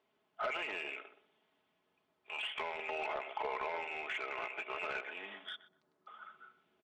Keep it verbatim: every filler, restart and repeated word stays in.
همه دوستان و همکاران و شنوندگان عزیز